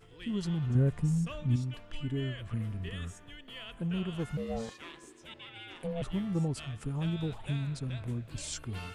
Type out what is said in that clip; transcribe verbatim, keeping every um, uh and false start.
He was an American named Peter Vandenberg, a native of New York, and was one of the most valuable hands on board the schooner.